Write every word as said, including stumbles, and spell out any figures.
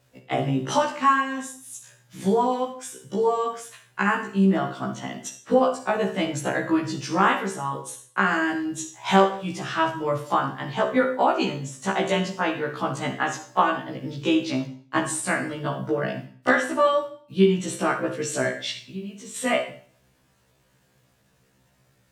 any podcasts, vlogs, blogs, and email content. What are the things that are going to drive results and help you to have more fun and help your audience to identify your content as fun and engaging and certainly not boring? First of all, you need to start with research. You need to sit